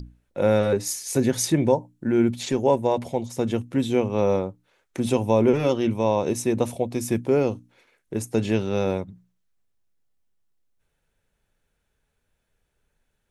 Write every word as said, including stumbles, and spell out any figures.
Euh, c'est-à-dire Simba, le, le petit roi va apprendre, c'est-à-dire plusieurs, euh, plusieurs valeurs, il va essayer d'affronter ses peurs, et c'est-à-dire, euh,